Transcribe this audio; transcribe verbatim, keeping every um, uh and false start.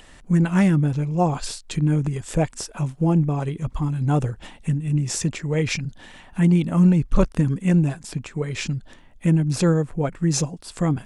When I am at a loss to know the effects of one body upon another in any situation, I need only put them in that situation, and observe what results from it.